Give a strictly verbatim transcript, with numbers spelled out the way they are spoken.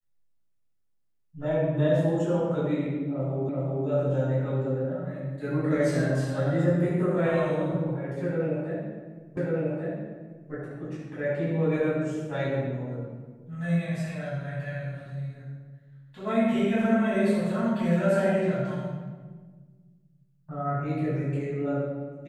मैं मैं सोच रहा हूँ कभी अ, होगा होगा तो जाने का उधर है ना, मैं जरूर ट्राई अच्छा करूंगा। अच्छा। बंजी जंपिंग तो ट्राई नहीं करूंगा, वो हाइट से डर लगता है, डर लगता है। बट कुछ ट्रैकिंग वगैरह कुछ ट्राई करूंगा उधर। नहीं नहीं, सही बात है भाई, ट्राई करना चाहिए। तो भाई ठीक है, फिर मैं यही सोच रहा हूँ केरला साइड ही जाता हूँ। हाँ ठीक है भाई, केरला